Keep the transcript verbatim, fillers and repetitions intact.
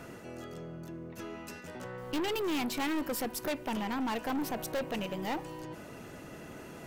இன்னும் நீங்க என் சேனலுக்கு சப்ஸ்கிரைப் பண்ணலனா மறக்காம சப்ஸ்கிரைப் பண்ணிடுங்க.